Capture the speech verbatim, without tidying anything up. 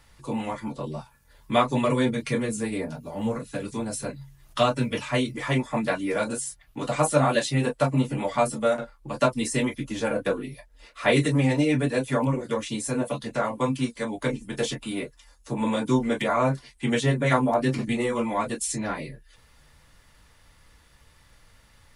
عليكم ورحمة الله. معكم مروان بن كامل زيان، العمر ثلاثون سنة، قاطن بالحي بحي محمد علي رادس، متحصل على شهادة تقني في المحاسبة وتقني سامي في التجارة الدولية. حياتي المهنية بدأت في عمر واحد وعشرين سنة في القطاع البنكي كمكلف بالتشكيات، ثم مندوب مبيعات في مجال بيع معدات البناء والمعدات الصناعية.